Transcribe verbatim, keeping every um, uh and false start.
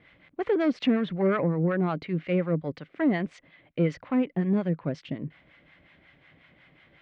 Whether those terms were or were not too favorable to France is quite another question.